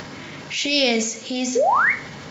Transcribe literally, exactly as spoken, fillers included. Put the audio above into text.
She is his